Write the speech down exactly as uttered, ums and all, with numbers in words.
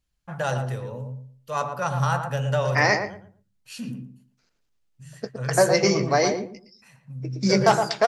डालते हो तो आपका हाथ गंदा हो जाएगा। हैं? अबे अरे सुनो भाई, भाई, अबे, यार